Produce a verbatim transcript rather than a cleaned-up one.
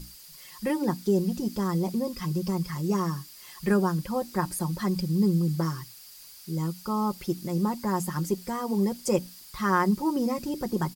เรื่องหลักเกณฑ์วิธีการและเงื่อนไขในการขายยาระวังโทษปรับ สองพัน ถึง หนึ่งหมื่น บาทแล้วก็ผิดในมาตราสามสิบเก้าวงเล็บเจ็ดฐานผู้มีหน้าที่ปฏิบัติ